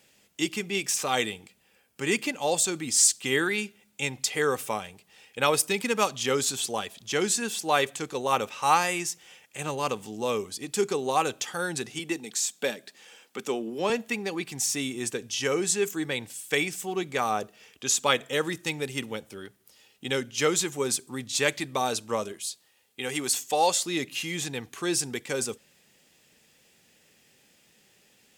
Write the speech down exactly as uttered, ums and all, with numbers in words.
It can be exciting, but it can also be scary and terrifying. And I was thinking about Joseph's life. Joseph's life took a lot of highs and a lot of lows. It took a lot of turns that he didn't expect. But the one thing that we can see is that Joseph remained faithful to God despite everything that he had went through. You know, Joseph was rejected by his brothers. You know, he was falsely accused and imprisoned because of